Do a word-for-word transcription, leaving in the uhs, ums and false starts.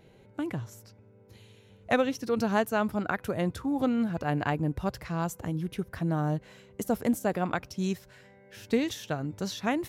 mein Gast. Er berichtet unterhaltsam von aktuellen Touren, hat einen eigenen Podcast, einen YouTube-Kanal, ist auf Instagram aktiv. Stillstand, das scheinen